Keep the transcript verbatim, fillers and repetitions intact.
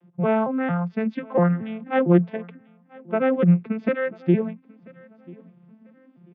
Well now, since you corner me, I would take it, but I wouldn't consider it stealing.